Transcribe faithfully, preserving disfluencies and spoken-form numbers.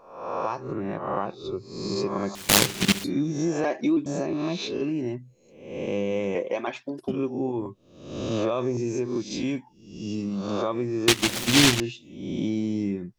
E o design mais clean, né? É, é mais para um público jovens executivos, jovens executivos e